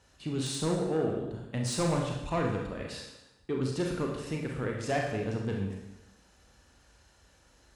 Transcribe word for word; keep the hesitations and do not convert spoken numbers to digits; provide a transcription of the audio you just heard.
She was so old and so much a part of the place, it was difficult to think of her exactly as a living